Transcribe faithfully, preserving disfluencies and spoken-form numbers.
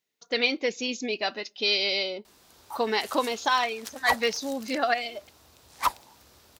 Fortemente sismica perché, come, come sai, insomma, il Vesuvio è